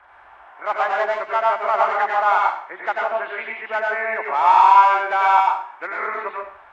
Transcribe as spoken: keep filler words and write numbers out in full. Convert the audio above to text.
Rafael tocando atrás la larga para el catorce, Silici al medio, falta del ruso.